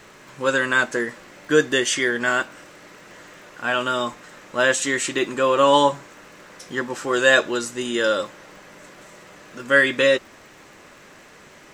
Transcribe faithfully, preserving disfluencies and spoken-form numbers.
whether or not they're good this year or not. I don't know. Last year she didn't go at all. Year before that was the uh, the very bad.